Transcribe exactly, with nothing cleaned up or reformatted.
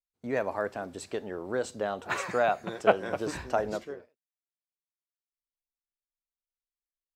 you have a hard time just getting your wrist down to the strap to just tighten up.